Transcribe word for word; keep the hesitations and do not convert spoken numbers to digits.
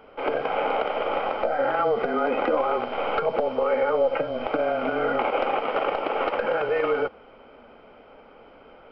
Hamilton, I still have a couple of my Hamiltons uh, there. Uh, they were the